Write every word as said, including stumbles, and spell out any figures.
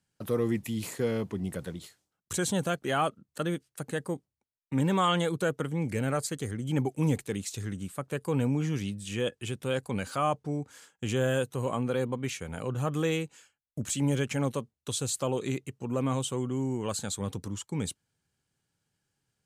rovitých podnikatelích. Přesně tak. Já tady tak jako minimálně u té první generace těch lidí, nebo u některých z těch lidí, fakt jako nemůžu říct, že, že to jako nechápu, že toho Andreje Babiše neodhadli. Upřímně řečeno, to, to se stalo i, i podle mého soudu, vlastně jsou na to průzkumy